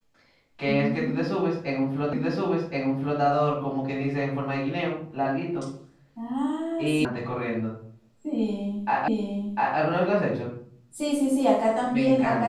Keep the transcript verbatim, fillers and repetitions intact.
que es que tú te subes en un flot- te subes en un flotador, como que dice, en forma de guineo, larguito, Ah, y te corriendo. sí, sí. ¿Alguna vez lo has hecho? Sí, sí, sí, acá Me también, acá encanta.